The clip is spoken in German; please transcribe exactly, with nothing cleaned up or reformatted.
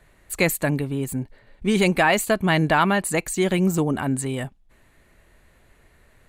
Ist gestern gewesen, wie ich entgeistert meinen damals sechsjährigen Sohn ansehe.